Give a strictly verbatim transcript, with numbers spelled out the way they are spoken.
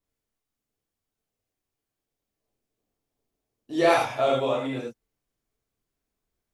Yeah, uh, well, I mean,